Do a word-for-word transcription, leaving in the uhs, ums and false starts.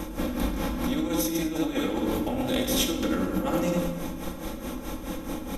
You will see the wheel on the extruder running